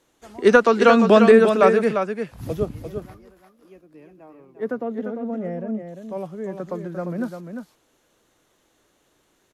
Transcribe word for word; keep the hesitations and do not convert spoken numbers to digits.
यता तलतिर आउनु बन्दै जस्तो लाग्छ के लाग्छ के हजुर हजुर यता तलतिर पनि हेर नि हेर तल खै यता तलतिर जाम हैन